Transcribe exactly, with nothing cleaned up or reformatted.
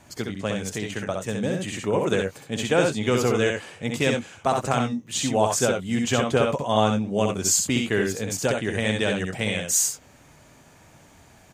it's going to be playing the stage here in about ten minutes. You should go over there. And she does, and she goes over there. And Kim, by the time she walks up, you jumped up on one of the speakers and stuck your hand down your pants.